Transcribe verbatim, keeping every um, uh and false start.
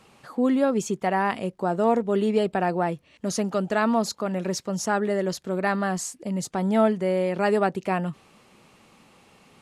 Julio visitará Ecuador, Bolivia y Paraguay. Nos encontramos con el responsable de los programas en español de Radio Vaticano.